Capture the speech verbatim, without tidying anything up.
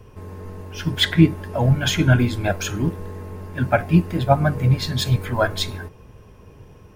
Subscrit a un nacionalisme absolut, el partit es va mantenir sense influència.